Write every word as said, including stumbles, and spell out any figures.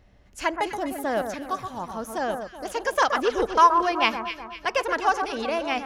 ฉันเป็นคนเสิร์ฟฉันก็ขอเขาเสิร์ฟและฉันก็เสิร์ฟอันที่ถูกต้องด้วยไงแล้วแกจะมาโทษฉันอย่างนี้ได้ไง